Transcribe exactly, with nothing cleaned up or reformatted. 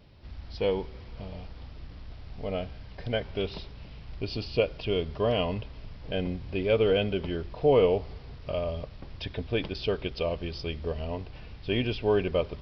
So uh, when I connect this, this is set to a ground, and the other end of your coil uh, to complete the circuit's obviously ground. So you're just worried about the